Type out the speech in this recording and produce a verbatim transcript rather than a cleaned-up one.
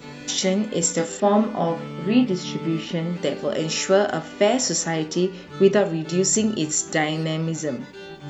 is the form of redistribution that will ensure a fair society without reducing its dynamism.